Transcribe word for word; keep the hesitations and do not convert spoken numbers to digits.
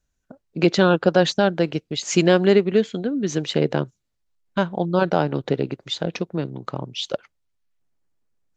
Geçen arkadaşlar da gitmiş. Sinemleri biliyorsun değil mi bizim şeyden? Heh, onlar da aynı otele gitmişler. Çok memnun kalmışlar.